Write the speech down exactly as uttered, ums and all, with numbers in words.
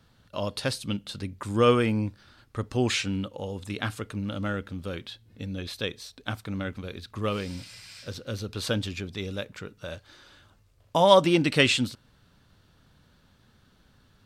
are testament to the growing proportion of the African-American vote in those states. African-American vote is growing as, as a percentage of the electorate there. Are the indications